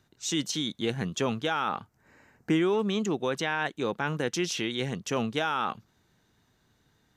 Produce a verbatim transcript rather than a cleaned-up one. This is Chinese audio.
士气也很重要。比如民主国家友邦的支持也很重要。